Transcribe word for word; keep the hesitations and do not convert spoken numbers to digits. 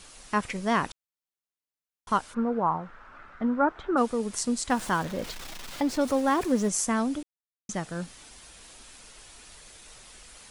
After that, pot from the wall, and rubbed him over with some stuff out of it, and so the lad was as sound as ever.